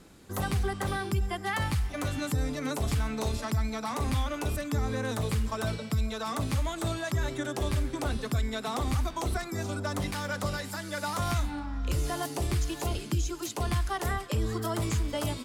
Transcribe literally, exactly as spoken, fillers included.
Samuqlataman bittada Kimimizni sevgimiz boshlandi o'sha yangadan Nonimni senga berib o'zim qolardim tangadan Yomon yo'llaga kirib bo'ldim tumancha fangadan Xafa bo'lsang mehridan gitara to'lay sangadan Ertalab kechgacha idish yuvish bola qara Ey xudoyim shundayam